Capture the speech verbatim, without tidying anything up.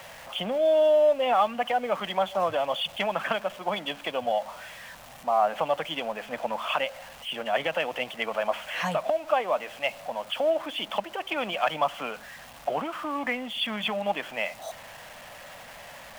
昨日ね、あんだけ雨が降りましたので、あの湿気もなかなかすごいんですけども、まあ、そんな時でもですね、この晴れ、非常にありがたいお天気でございます。はい、さあ今回はですね、この調布市飛田急にありますゴルフ練習場のですね、